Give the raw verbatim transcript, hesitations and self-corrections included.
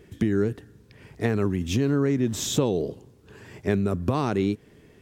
spirit and a regenerated soul. And the body